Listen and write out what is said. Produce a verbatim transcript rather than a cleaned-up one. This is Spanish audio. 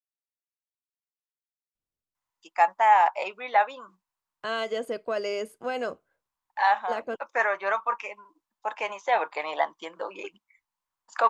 que canta Avril Lavigne. Ah, ya sé cuál es. Bueno, la Ajá, con- pero lloro porque, porque ni sé, porque ni la entiendo bien. Es como